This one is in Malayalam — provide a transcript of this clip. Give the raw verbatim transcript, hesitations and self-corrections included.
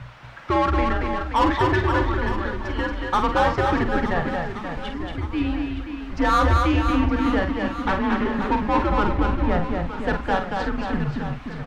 സർക്കാർ